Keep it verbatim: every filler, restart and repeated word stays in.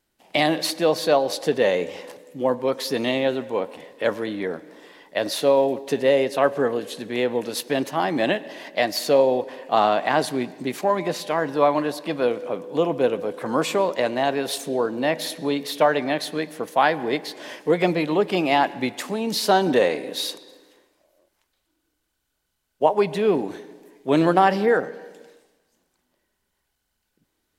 And it still sells today, more books than any other book every year. And so today it's our privilege to be able to spend time in it. And so uh, as we, before we get started, though, I want to just give a, a little bit of a commercial, and that is for next week, starting next week for five weeks, we're going to be looking at Between Sundays, what we do when we're not here.